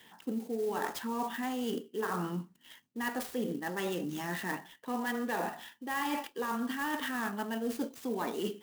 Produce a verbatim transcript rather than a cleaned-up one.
คุณครูอะชอบให้รำนาฏศิลป์ อะไรอย่างเงี้ยค่ะ พอมันแบบได้รำท่าทางแล้วมันรู้สึกสวย